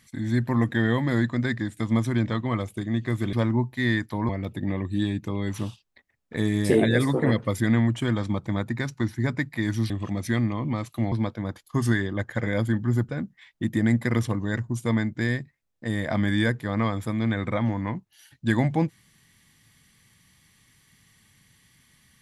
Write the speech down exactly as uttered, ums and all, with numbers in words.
Sí, sí, por lo que veo me doy cuenta de que estás más orientado como a las técnicas, de algo que todo lo, a la tecnología y todo eso. Eh, Sí, Hay es algo que me correcto. apasiona mucho de las matemáticas, pues fíjate que eso es información, ¿no? Más como los matemáticos de la carrera siempre se plan y tienen que resolver justamente eh, a medida que van avanzando en el ramo, ¿no? Llegó un punto